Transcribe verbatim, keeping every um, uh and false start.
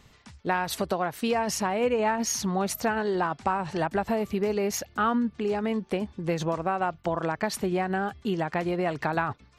Las fotografías aéreas muestran la, paz, la plaza de Cibeles ampliamente desbordada por la Castellana y la calle de Alcalá.